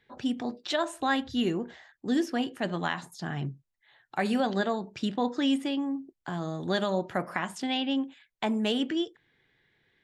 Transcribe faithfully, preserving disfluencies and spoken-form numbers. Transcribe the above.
people just like you lose weight for the last time. Are you a little people-pleasing, a little procrastinating, and maybe